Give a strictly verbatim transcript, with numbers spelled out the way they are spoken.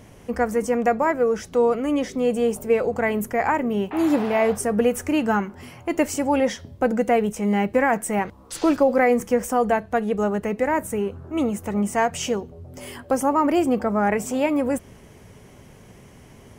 Затем добавил, что нынешние действия украинской армии не являются блицкригом. Это всего лишь подготовительная операция. Сколько украинских солдат погибло в этой операции, министр не сообщил. По словам Резникова, россияне выставили